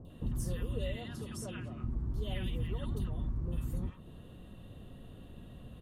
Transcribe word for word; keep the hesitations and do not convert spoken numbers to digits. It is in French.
The R sur Salva, qui arrive lentement, le fond.